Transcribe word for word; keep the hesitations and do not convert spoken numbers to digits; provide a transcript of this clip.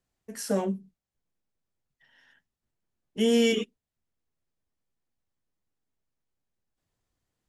conexão. E